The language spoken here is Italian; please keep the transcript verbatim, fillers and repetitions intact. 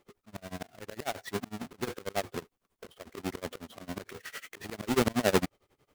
eh, ai ragazzi. Ho detto, tra l'altro, posso anche dirlo, non so, non è che, che si chiama Io non odio,